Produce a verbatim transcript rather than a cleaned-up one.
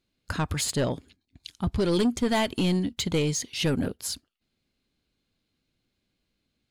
copper still. I'll put a link to that in today's show notes.